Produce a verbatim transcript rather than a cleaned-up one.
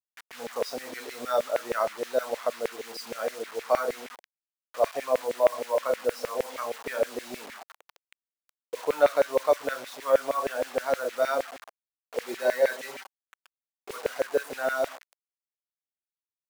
من تصنيف الإمام أبي عبد الله محمد بن إسماعيل البخاري رحمه الله وقدس روحه في عليين. وكنا قد وقفنا في الأسبوع الماضي عند هذا الباب وبداياته، وتحدثنا